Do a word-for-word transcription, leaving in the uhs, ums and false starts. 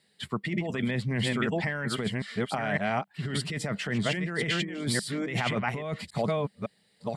For people they minister to parents with uh, whose kids have transgender issues, they have a book called